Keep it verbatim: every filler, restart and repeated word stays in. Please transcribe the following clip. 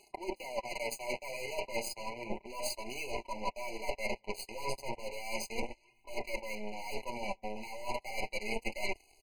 escucha o lo que resalta de ella pues son los sonidos como tal, la percusión se podría decir, porque pues no hay como una voz característica